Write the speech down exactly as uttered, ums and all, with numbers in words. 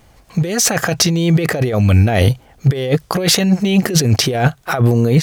बे साखाथिनि बेकारियाव मोननाय बे क्र'इसेन्टनि गोजोंथिया आबुङै